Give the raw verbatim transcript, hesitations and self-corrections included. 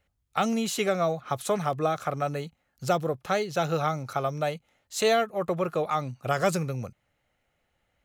आंनि सिगाङाव हाबसन-हाब्ला खारनानै जाब्रबथाय जाहोहां खालामनाय शेयार्ड अट'फोरखौ आं रागा जोंदोंमोन!